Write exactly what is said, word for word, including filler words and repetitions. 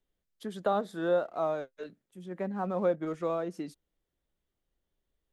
就是当时呃，就是跟他们会，比如说一起